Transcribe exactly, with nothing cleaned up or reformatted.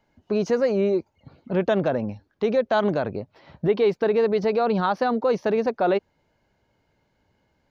पीछे से ये रिटर्न करेंगे, ठीक है, टर्न करके। देखिए इस तरीके से पीछे गया और यहाँ से हमको इस तरीके से कलई